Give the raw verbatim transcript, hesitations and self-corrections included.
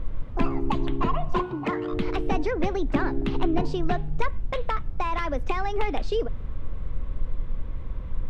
I said, you're really dumb. And then she looked up and thought that I was telling her that she was